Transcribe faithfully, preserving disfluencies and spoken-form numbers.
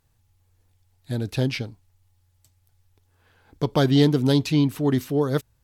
and attention. But by the end of nineteen forty-four,